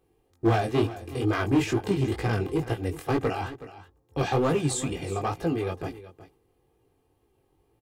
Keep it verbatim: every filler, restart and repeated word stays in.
waa adeeg ay macaamiishu ka heli karaan internet fiber ah oo xawaarihiisu yahay labaatan megabyte